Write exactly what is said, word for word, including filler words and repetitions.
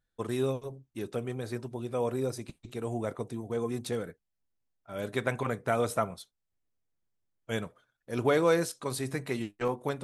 Aburrido y yo también me siento un poquito aburrido, así que quiero jugar contigo un juego bien chévere. A ver qué tan conectados estamos. Bueno, el juego es, consiste en que yo, yo cuento